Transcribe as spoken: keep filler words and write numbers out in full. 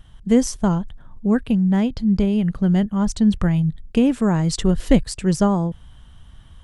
This thought, working night and day in Clement Austin's brain, gave rise to a fixed resolve.